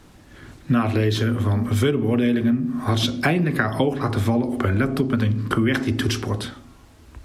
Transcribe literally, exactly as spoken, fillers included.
Na het lezen van vele beoordelingen had ze eindelijk haar oog laten vallen op een laptop met een QWERTY toetsenbord.